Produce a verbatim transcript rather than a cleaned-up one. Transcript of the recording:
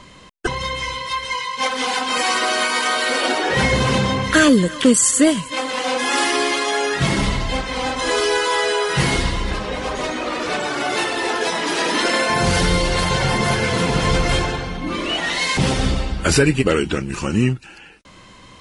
القصة. اثری که برایتان میخوانیم